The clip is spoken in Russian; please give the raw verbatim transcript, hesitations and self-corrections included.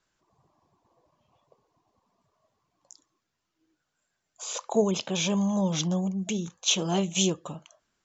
сколько же можно убить человека